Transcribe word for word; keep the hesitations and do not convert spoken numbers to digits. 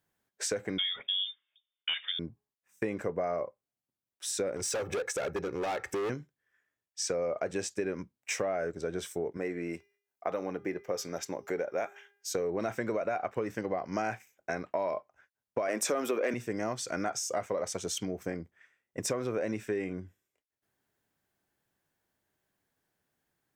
second think about certain subjects that I didn't like doing. So I just didn't try because I just thought maybe I don't want to be the person that's not good at that. So when I think about that, I probably think about math and art. But in terms of anything else, and that's I feel like that's such a small thing. In terms of anything